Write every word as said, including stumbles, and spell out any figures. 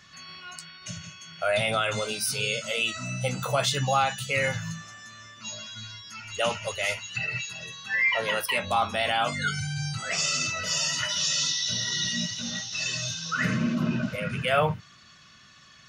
Alright, hang on, let me see. Any hidden question block here? Nope, okay. Okay, let's get Bombette out. There we go.